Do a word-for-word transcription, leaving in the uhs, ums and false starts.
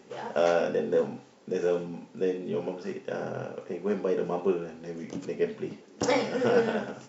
uh, then the there's a then your mum said uh, eh go and buy the marble then we they can play